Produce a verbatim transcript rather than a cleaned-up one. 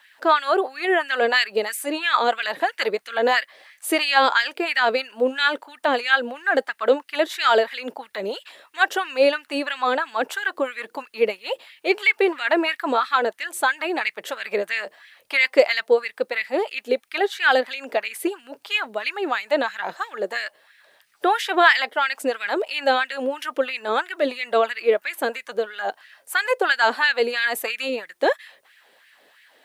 காணோர் உயிரிழந்துள்ளனர் என சிரிய ஆர்வலர்கள் தெரிவித்துள்ளனர். சிரியா அல் கெய்தாவின் முன்னாள் கூட்டாளியால் முன்னெடுத்தப்படும் கிளர்ச்சியாளர்களின் கூட்டணி மற்றும் மேலும் தீவிரமான மற்றொரு குழுவிற்கும் இடையே இட்லிப்பின் வடமேற்கு மாகாணத்தில் சண்டை நடைபெற்று வருகிறது. கிழக்கு அலப்போவிற்கு பிறகு இட்லிப் கிளர்ச்சியாளர்களின் கடைசி முக்கிய வலிமை வாய்ந்த நகராக உள்ளது. டோஷிபா எலக்ட்ரானிக்ஸ் நிறுவனம் இந்த ஆண்டு மூன்று புள்ளி நான்கு பில்லியன் டாலர் இழப்பை சந்தித்துள்ள சந்தித்துள்ளதாக வெளியான செய்தியை அடுத்து